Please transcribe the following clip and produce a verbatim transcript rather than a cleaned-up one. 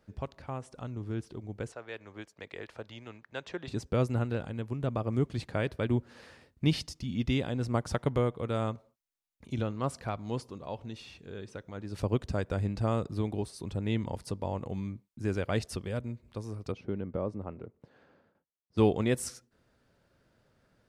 Podcast an, du willst irgendwo besser werden, du willst mehr Geld verdienen und natürlich ist Börsenhandel eine wunderbare Möglichkeit, weil du nicht die Idee eines Mark Zuckerberg oder Elon Musk haben musst und auch nicht, ich sag mal, diese Verrücktheit dahinter, so ein großes Unternehmen aufzubauen, um sehr, sehr reich zu werden. Das ist halt das Schöne im Börsenhandel. So, und jetzt